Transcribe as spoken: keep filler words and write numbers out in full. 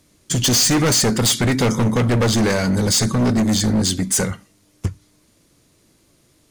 Successiva si è trasferito al Concordia Basilea, nella seconda divisione svizzera.